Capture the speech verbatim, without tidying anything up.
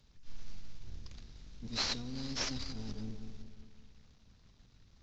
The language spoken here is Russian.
Веселая Сахара.